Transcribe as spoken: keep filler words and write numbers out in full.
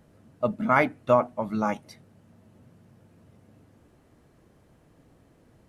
A bright dot of light.